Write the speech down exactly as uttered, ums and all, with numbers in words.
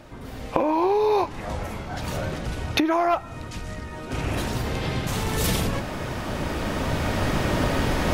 Oh! Dinara!